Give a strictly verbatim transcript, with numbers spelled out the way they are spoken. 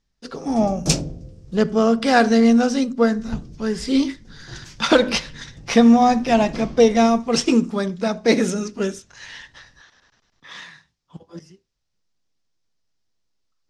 Es como, ¿le puedo quedar debiendo cincuenta? Pues sí, porque ¿qué me voy a quedar acá pegado por cincuenta pesos? Pues, oye,